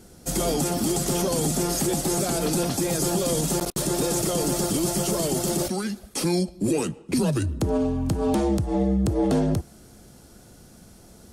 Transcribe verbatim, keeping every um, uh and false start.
Go, lose control, slip inside of the dance floor. Let's go, lose control. Three, two, one, drop it.